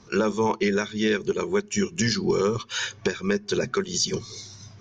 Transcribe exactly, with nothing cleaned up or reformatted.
L'avant et l'arrière de la voiture du joueur permettent la collision.